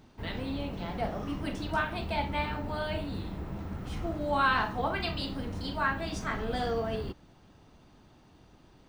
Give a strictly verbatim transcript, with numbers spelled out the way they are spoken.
นะนี่อย่างเงี้ยเดี๋ยวต้องมีพื้นที่ว่างให้แกแน่เว้ยชัวร์เพราะว่ามันยังมีพื้นที่ว่างให้ฉันเลย